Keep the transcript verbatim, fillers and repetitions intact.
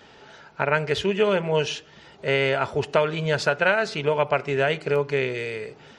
arranque suyo, hemos eh, ajustado líneas atrás y luego a partir de ahí creo que,